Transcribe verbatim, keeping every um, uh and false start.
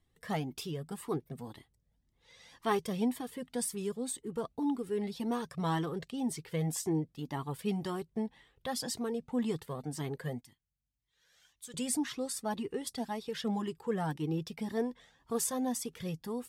kein Tier gefunden wurde. Weiterhin verfügt das Virus über ungewöhnliche Merkmale und Gensequenzen, die darauf hindeuten, dass es manipuliert worden sein könnte. Zu diesem Schluss war die österreichische Molekulargenetikerin Rosanna Secreto